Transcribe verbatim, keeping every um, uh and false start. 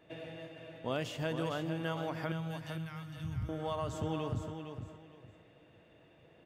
وأشهد أن محمدًا عبده ورسوله